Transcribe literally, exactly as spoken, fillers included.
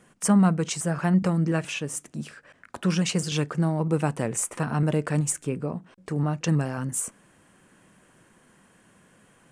co ma być zachętą dla wszystkich, którzy się zrzekną obywatelstwa amerykańskiego, tłumaczy Means.